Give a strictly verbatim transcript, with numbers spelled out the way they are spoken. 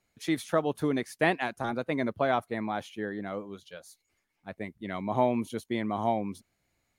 Chiefs trouble to an extent at times. I think in the playoff game last year, you know, it was just, I think, you know, Mahomes just being Mahomes.